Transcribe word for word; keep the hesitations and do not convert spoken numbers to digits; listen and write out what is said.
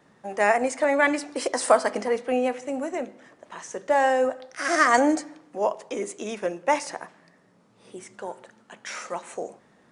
And, uh, and he's coming around, he's, as far as I can tell, he's bringing everything with him. The pasta dough, and what is even better, he's got a truffle.